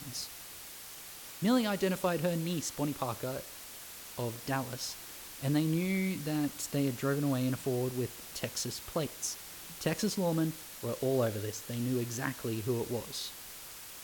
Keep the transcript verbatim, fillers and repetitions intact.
Millie identified her niece, Bonnie Parker, of Dallas, and they knew that they had driven away in a Ford with Texas plates. Texas lawmen were all over this. They knew exactly who it was.